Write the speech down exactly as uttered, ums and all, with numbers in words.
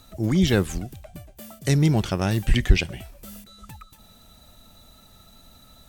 Oui, j'avoue, aimer mon travail plus que jamais.